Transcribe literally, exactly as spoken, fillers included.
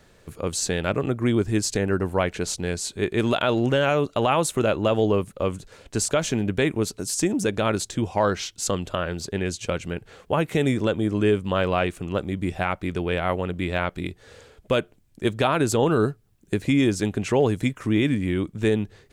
of, of sin. I don't agree with his standard of righteousness. It, it allows, allows for that level of, of discussion and debate. Was it seems that God is too harsh sometimes in his judgment. Why can't he let me live my life and let me be happy the way I want to be happy? But if God is owner, if he is in control, if he created you, then